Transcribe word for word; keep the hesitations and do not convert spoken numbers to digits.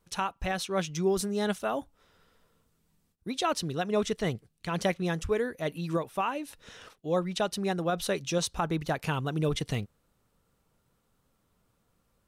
top pass rush duos in the N F L? Reach out to me. Let me know what you think. Contact me on Twitter at e wrote five or reach out to me on the website just pod baby dot com. Let me know what you think.